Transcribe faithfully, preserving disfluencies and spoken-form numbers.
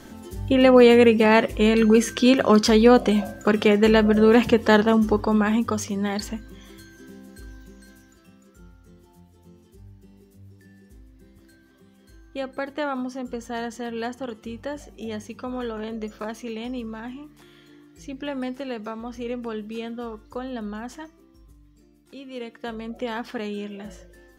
Y le voy a agregar el güisquil o chayote, porque es de las verduras que tarda un poco más en cocinarse. Y aparte vamos a empezar a hacer las tortitas, y así como lo ven de fácil en imagen, simplemente les vamos a ir envolviendo con la masa y directamente a freírlas.